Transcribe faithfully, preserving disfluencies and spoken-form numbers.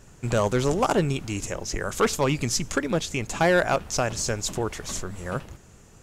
Bell, there's a lot of neat details here. First of all, you can see pretty much the entire outside of Sen's fortress from here.